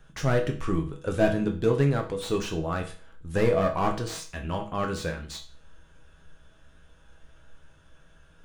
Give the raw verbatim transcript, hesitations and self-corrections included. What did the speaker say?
tried to prove that in the building up of social life, they are artists and not artisans.